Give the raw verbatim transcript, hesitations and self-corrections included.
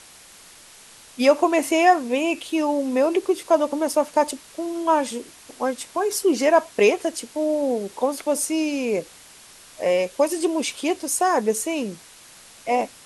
E eu comecei a ver que o meu liquidificador começou a ficar tipo com uma, uma, tipo uma sujeira preta, tipo, como se fosse é, coisa de mosquito, sabe? Assim. É.